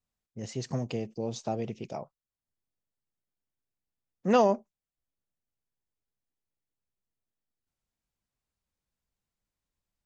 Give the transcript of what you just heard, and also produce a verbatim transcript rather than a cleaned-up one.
Y así es como que todo está verificado. No,